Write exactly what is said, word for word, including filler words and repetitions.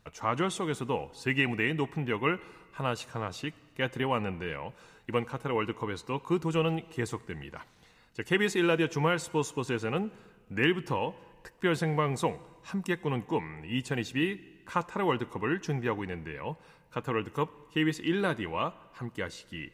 좌절 속에서도 세계 무대의 높은 벽을 하나씩 하나씩 깨뜨려 왔는데요. 이번 카타르 월드컵에서도 그 도전은 계속됩니다. 자, 케이비에스 일 라디오 주말 스포츠 스포츠에서는 내일부터 특별 생방송 함께 꾸는 꿈 이천이십이 카타르 월드컵을 준비하고 있는데요. 카타르 월드컵 케이비에스 일 라디오와 함께 하시기